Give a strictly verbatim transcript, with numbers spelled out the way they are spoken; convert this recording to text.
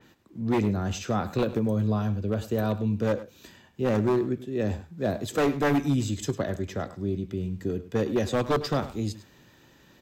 really nice track, a little bit more in line with the rest of the album, but yeah, really, yeah, yeah, it's very, very easy. You can talk about every track really being good, but yeah, so our God track is